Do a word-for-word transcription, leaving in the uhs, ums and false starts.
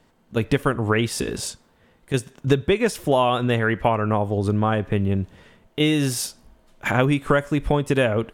like different races. Because the biggest flaw in the Harry Potter novels, in my opinion, is how he correctly pointed out,